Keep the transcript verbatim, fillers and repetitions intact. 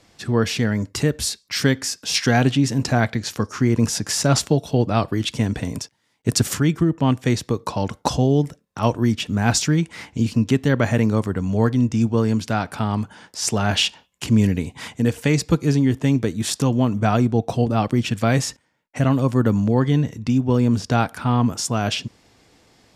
who are sharing tips, tricks, strategies, and tactics for creating successful cold outreach campaigns. It's a free group on Facebook called Cold Outreach Mastery, and you can get there by heading over to morgandwilliams.com slash community. And if Facebook isn't your thing, but you still want valuable cold outreach advice, head on over to morgandwilliams.com slash